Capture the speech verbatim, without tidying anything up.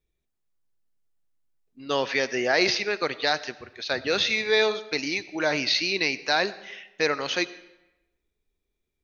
No, fíjate, ahí sí me corchaste, porque, o sea, yo sí veo películas y cine y tal, pero no soy